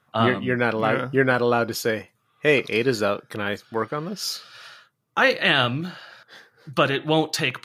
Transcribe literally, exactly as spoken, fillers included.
Um, you're, you're not allowed. Yeah. You're not allowed to say, "Hey, Ada's out. Can I work on this?" I am, but it won't take